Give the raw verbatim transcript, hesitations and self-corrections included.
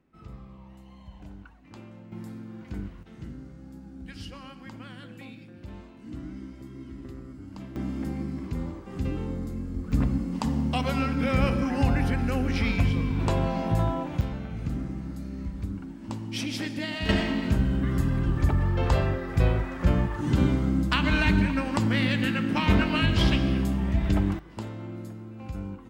This song reminds me of a little girl who wanted to know Jesus. She said, Dad, I would like to know the man and the part of my sin.